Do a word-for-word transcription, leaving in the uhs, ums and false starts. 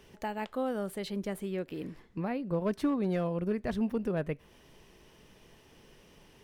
Tadako edo ze sentsazioekin? Bai, gogotsu, bino urduritasun puntu batek.